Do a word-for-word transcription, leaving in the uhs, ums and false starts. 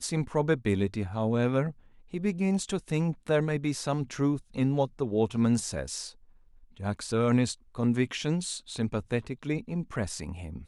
its improbability, however, he begins to think there may be some truth in what the waterman says, Jack's earnest convictions sympathetically impressing him.